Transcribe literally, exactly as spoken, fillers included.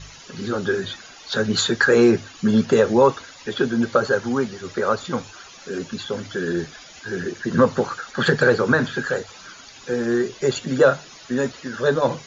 disons, de services secrets, militaires ou autres, bien sûr de ne pas avouer des opérations euh, qui sont euh, euh, finalement pour, pour cette raison même secrètes. Euh, Est-ce qu'il y a une, vraiment